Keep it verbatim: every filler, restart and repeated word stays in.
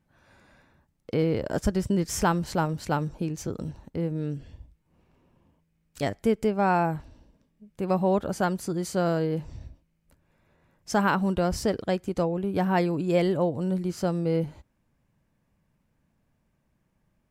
Øh, og så er det sådan lidt slam, slam, slam hele tiden. Øh, ja, det, det, var, det var hårdt, og samtidig så, øh, så har hun det også selv rigtig dårligt. Jeg har jo i alle årene ligesom... Øh,